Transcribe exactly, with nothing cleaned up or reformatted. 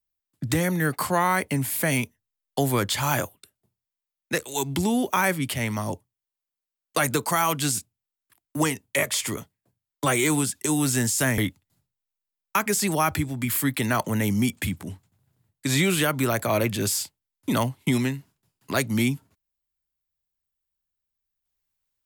damn near cry and faint over a child. When Blue Ivy came out, like the crowd just went extra. Like it was, it was insane. I can see why people be freaking out when they meet people. Because usually I'd be like, oh, they just, you know, human, like me.